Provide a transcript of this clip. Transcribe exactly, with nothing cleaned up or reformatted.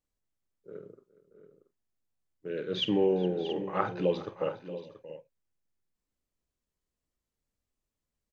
اسمه عهد الأصدقاء.